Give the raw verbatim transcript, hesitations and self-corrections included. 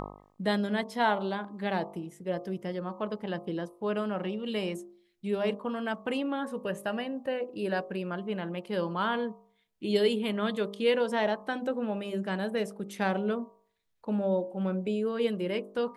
dando una charla gratis, gratuita. Yo me acuerdo que las filas fueron horribles. Yo iba a ir con una prima, supuestamente, y la prima al final me quedó mal. Y yo dije, no, yo quiero, o sea, era tanto como mis ganas de escucharlo, como, como en vivo y en directo,